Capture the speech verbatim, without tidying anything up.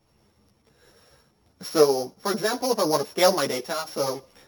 So, for example, if I want to scale my data, so